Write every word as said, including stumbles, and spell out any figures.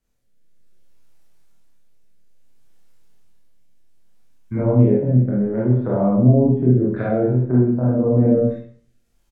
No, mira que a mí también me gustaba mucho. Yo cada vez estoy usando menos